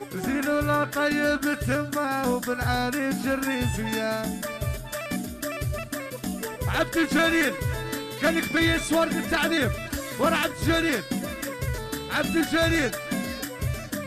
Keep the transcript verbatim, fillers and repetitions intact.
زينوا لا طيب تما وبن علي الجريفية عبد الجليل خليك بيس ورد التعليم ورا عبد الجليل عبد الجليل